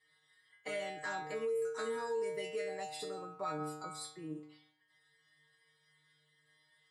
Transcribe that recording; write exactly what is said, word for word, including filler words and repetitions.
And, um, and with Unholy, they get an extra little buff of speed.